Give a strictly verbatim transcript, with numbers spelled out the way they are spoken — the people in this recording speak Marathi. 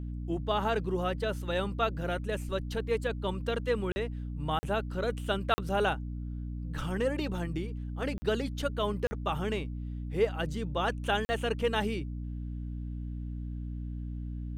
उपाहारगृहाच्या स्वयंपाकघरातल्या स्वच्छतेच्या कमतरतेमुळे माझा खरंच संताप झाला. घाणेरडी भांडी आणि गलिच्छ काउंटर पाहणे हे अजिबात चालण्यासारखे नाही.